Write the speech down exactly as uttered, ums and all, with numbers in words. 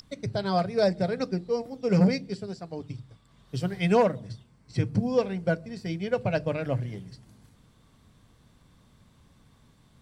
que están arriba del terreno, que todo el mundo los ve, que son de San Bautista, que son enormes. Se pudo reinvertir ese dinero para correr los rieles.